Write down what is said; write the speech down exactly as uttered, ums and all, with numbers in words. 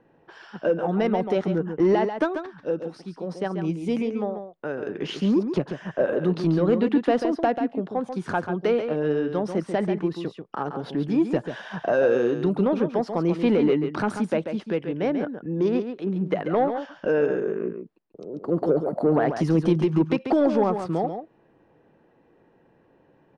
Euh, en même en termes latins, euh, pour ce qui concerne les éléments euh, chimiques, euh, donc il n'aurait de toute façon pas pu comprendre ce qui se racontait euh, dans cette salle des potions, hein, qu'on se le dise. Euh, donc non, je pense qu'en effet, le, le principe actif peut être le même, mais évidemment, euh, qu'on, qu'on, qu'on, voilà, qu'ils ont été développés conjointement.